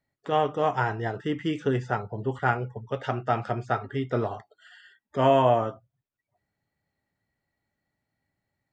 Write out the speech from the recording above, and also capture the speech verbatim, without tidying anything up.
ก็ก็อ่านอย่างที่พี่เคยสั่งผมทุกครั้ง ผมก็ทำตามคำสั่งพี่ตลอด ก็